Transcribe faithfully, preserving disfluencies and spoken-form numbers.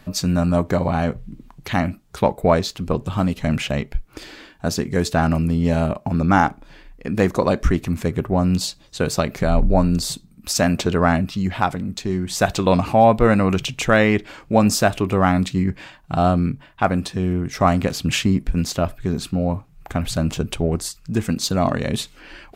and then they'll go out counterclockwise to build the honeycomb shape as it goes down on the uh, on the map. They've got like pre-configured ones, so it's like uh, one's centered around you having to settle on a harbor in order to trade, one settled around you um, having to try and get some sheep and stuff because it's more kind of centered towards different scenarios.